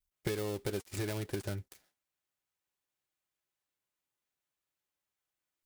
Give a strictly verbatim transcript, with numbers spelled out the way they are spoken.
Pero, pero sí sería muy interesante.